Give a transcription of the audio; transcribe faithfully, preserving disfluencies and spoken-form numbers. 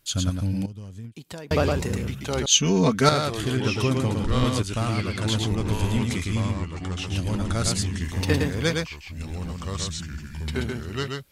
שאנחנו מאוד אוהבים. איתי בלטר. שהוא אגב התחיל לדרכו עם קורדון את זה פעם ולקה שאנחנו לא מבינים כי ירון הקספי כאלה. ירון הקספי כאלה.